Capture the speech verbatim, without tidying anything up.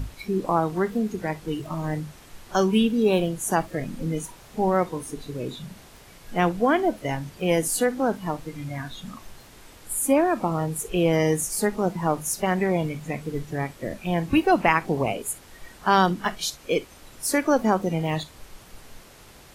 who are working directly on alleviating suffering in this horrible situation. Now, one of them is Circle of Health International. Sarah Bonds is Circle of Health's founder and executive director, and we go back a ways. Um, it, Circle of Health International